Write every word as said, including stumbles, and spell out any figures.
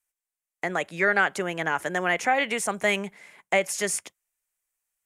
and like you're not doing enough. And then when I try to do something, it's just